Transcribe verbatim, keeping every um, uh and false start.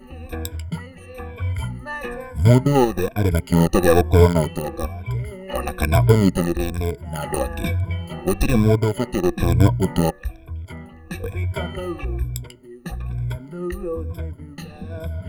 Mundu wothe ari na kihoto gia gukorwo na utonga wake ona kana unyitithiri-ini na andu angi. Gutiri mundu ubatie gutonya utonga